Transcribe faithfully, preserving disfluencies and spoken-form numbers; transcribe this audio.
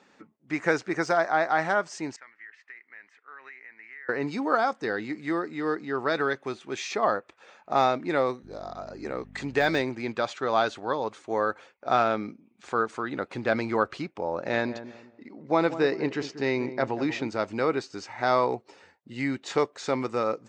because because I, I, I have seen some of your statements early in the year, and you were out there. You, your your your rhetoric was was sharp. Um, you know, uh, you know, condemning the industrialized world for um, for for you know condemning your people. And, and one of the interesting evolutions I've noticed is how you took some of the